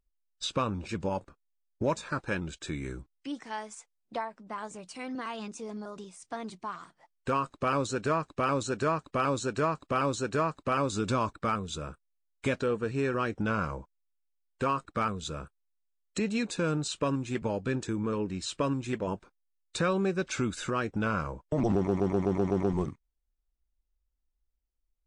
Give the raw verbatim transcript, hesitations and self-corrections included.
SpongeBob, what happened to you? Because Dark Bowser turned me into a moldy SpongeBob. Dark Bowser, Dark Bowser, Dark Bowser, Dark Bowser, Dark Bowser, Dark Bowser. Get over here right now. Dark Bowser. Did you turn SpongeBob into moldy SpongeBob? Tell me the truth right now.